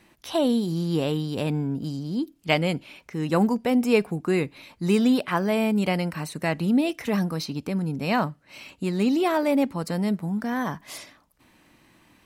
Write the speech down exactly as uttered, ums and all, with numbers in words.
K-E-A-N-E라는 그 영국 밴드의 곡을 릴리 알렌이라는 가수가 리메이크를 한 것이기 때문인데요. 이 릴리 알렌의 버전은 뭔가